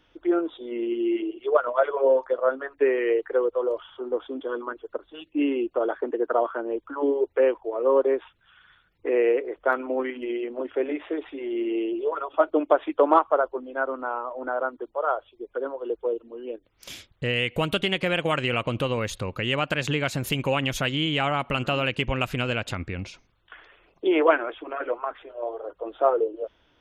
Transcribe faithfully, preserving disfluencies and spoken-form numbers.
Champions y, y bueno, algo que realmente creo que todos los, los hinchas del Manchester City y toda la gente que trabaja en el club, Pep, jugadores, eh, están muy muy felices y, y bueno, falta un pasito más para culminar una, una gran temporada, así que esperemos que le pueda ir muy bien. Eh, ¿Cuánto tiene que ver Guardiola con todo esto? Que lleva tres ligas en cinco años allí y ahora ha plantado al equipo en la final de la Champions. Y bueno, es uno de los máximos responsables